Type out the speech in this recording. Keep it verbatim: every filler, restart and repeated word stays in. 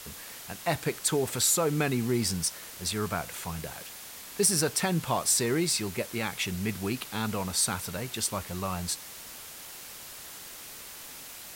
An epic tour for so many reasons, as you're about to find out. This is a ten-part series. You'll get the action midweek and on a Saturday, just like a Lions